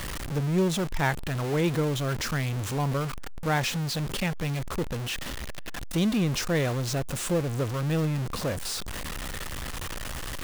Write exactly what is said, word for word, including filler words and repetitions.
The mules are packed, and away goes our train of lumber, rations, and camping equipage. The Indian Trail is at the foot of the Vermilion Cliffs.